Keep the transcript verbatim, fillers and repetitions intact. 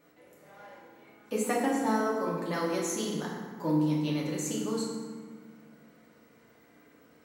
Está casado con Claudia Silva, con quien tiene tres hijos